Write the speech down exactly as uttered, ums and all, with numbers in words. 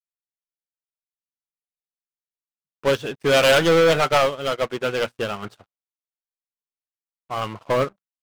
Pues Ciudad Real yo creo que es la, la capital de Castilla-La Mancha. A lo mejor